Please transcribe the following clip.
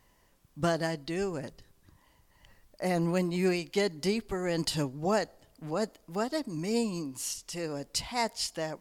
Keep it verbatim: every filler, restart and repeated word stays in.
but I do it. And when you get deeper into what what what it means to attach that